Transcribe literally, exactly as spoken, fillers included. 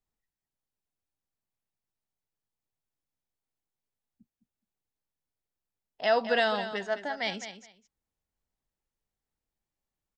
É o branco, exatamente.